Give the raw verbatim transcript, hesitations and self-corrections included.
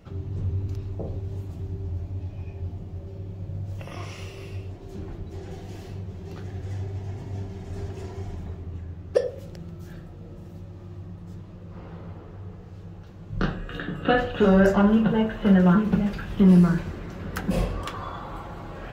First floor, Omniplex Cinema. Cinema.